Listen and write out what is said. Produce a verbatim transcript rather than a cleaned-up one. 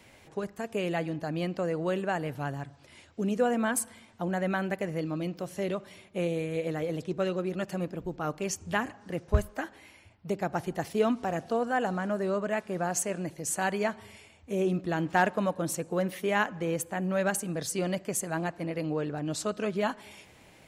respuesta que el Ayuntamiento de Huelva les va a dar. Unido, además, a una demanda que desde el momento cero eh, el, el equipo de Gobierno está muy preocupado, que es dar respuesta de capacitación para toda la mano de obra que va a ser necesaria eh, implantar como consecuencia de estas nuevas inversiones que se van a tener en Huelva. Nosotros ya